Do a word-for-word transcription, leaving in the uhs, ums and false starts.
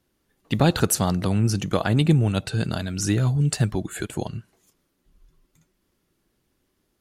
Die Beitrittsverhandlungen sind über einige Monate in einem sehr hohen Tempo geführt worden.